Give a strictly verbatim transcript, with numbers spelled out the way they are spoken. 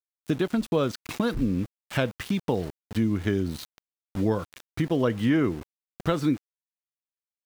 The difference was Clinton had people do his work. People like you. President